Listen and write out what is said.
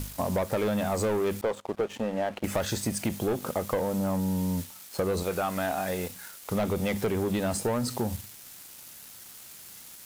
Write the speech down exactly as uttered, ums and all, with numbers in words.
batalióne Azov je to skutočne nejaký fašistický pluk, ako o ňom sa dozvedáme aj tu od niektorých ľudí na Slovensku?